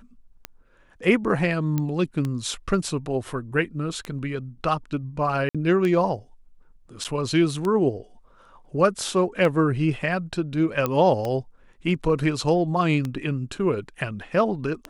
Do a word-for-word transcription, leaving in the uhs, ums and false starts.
Abraham Lincoln's principle for greatness can be adopted by nearly all. This was his rule. Whatsoever he had to do at all, he put his whole mind into it and held it